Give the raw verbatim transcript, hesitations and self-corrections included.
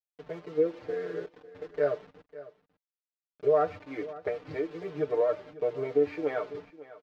Tem que ver o que você, você quer. Eu acho que tem que ser dividido, lógico, todo o investimento.